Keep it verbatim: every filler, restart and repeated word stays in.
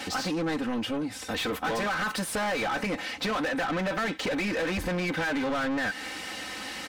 I think you made the wrong choice. I should have gone. I do, I have to say. I think, do you know what, I mean, they're very cute. Are these, are these the new pair that you're wearing now?